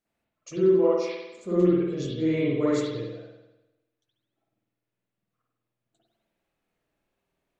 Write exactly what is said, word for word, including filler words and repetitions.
Too much food is being wasted.